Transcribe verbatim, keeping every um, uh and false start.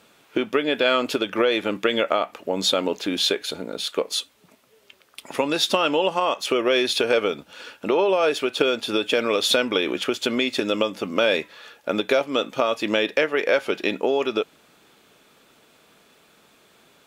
Who bring her down to the grave and bring her up. First Samuel two six, I think that's Scott's. From this time all hearts were raised to heaven, and all eyes were turned to the General Assembly, which was to meet in the month of May, and the government party made every effort in order that